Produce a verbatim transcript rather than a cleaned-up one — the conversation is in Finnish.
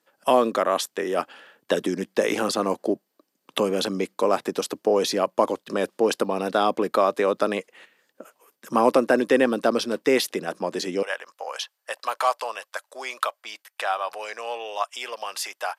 ankarasti ja täytyy nyt ihan sanoa, kun Toivaisen Mikko lähti tuosta pois ja pakotti meidät poistamaan näitä applikaatioita, niin mä otan tämän nyt enemmän tämmöisenä testinä, että mä otin sen Jodelin pois. Että mä katson, että kuinka pitkään mä voin olla ilman sitä